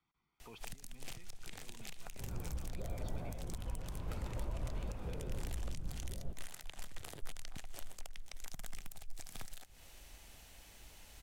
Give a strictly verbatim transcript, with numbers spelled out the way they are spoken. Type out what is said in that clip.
Posteriormente creó una estación astronómica experimental.